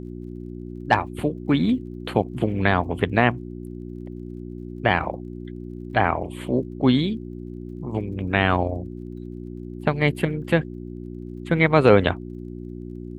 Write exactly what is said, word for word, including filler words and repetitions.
Đảo Phú Quý thuộc vùng nào của Việt Nam? Đảo Đảo Phú Quý vùng nào? Sao nghe chưa chưa chưa nghe bao giờ nhỉ?